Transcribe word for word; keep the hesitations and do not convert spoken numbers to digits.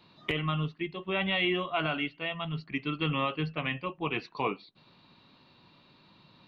El manuscrito fue añadido a la lista de manuscritos del Nuevo Testamento por Scholz.